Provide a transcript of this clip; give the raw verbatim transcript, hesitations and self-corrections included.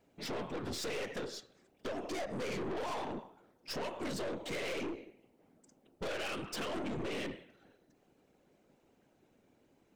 Trump or DeSantis. Don't get me wrong. Trump is okay. But I'm telling you, man,